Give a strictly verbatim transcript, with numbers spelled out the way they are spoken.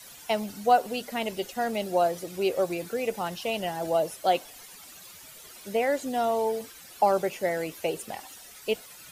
And what we kind of determined was, we or we agreed upon, Shane and I, was, like, there's no arbitrary face mask. It,